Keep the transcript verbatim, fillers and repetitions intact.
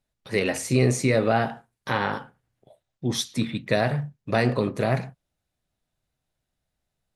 O sea, la ciencia va a justificar, va a encontrar